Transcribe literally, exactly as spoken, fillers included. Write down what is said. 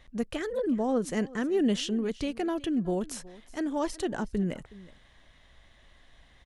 The cannon balls and ammunition were taken out in boats and hoisted up in nets.